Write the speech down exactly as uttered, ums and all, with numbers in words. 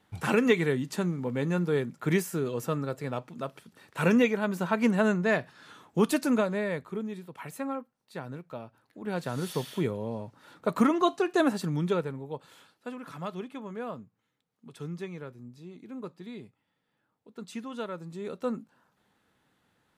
다른 얘기를 해요. 이천 뭐 몇 년도에 그리스 어선 같은 게 나쁘 나쁘 다른 얘기를 하면서 하긴 하는데 어쨌든 간에 그런 일이 또 발생하지 않을까 우려하지 않을 수 없고요. 그러니까 그런 것들 때문에 사실 문제가 되는 거고 사실 우리 가만 돌이켜 보면 뭐 전쟁이라든지 이런 것들이 어떤 지도자라든지 어떤